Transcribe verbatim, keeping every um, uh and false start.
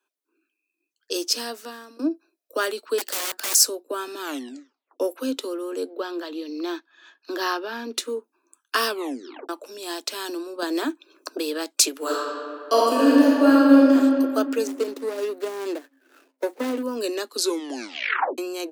Ekyavaamu kwali kwekalakaasa okw'amaanyi okwetooloola eggwanga lyonna ng'abantu abo makumi ataano mu bana be battibwa. Okulonda kwa bonna okwa pulezidenti wa Uganda okwaliwo ng'ennaku zonna ennya